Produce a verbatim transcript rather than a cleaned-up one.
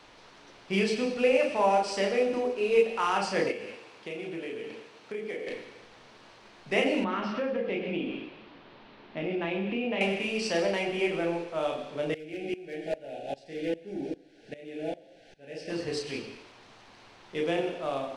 He used to play for seven to eight hours a day. Can you believe it? Cricket. Then he mastered the technique. And in nineteen ninety-seven ninety-eight, when, uh, when the Indian team went for the Australia tour, then you know, the rest is history. Even uh,